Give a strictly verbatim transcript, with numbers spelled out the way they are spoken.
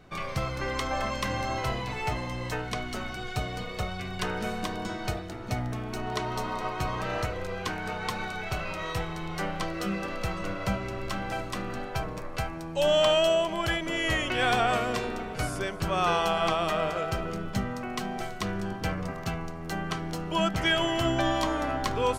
Oh, moreninha sem par, botei um doce